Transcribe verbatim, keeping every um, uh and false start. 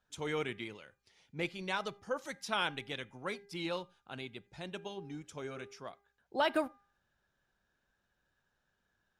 Toyota dealer, making now the perfect time to get a great deal on a dependable new Toyota truck. Like a